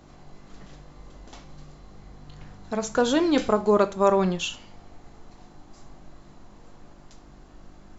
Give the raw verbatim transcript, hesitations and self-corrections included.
расскажи мне про город воронеж